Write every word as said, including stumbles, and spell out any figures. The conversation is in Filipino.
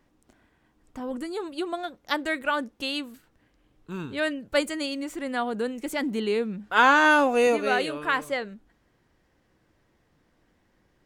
tawag dun, yung, yung mga underground cave. Mm. Yun, painsan naiinis rin ako dun kasi ang dilim. Ah, okay, okay. Diba? Yung oh. chasm.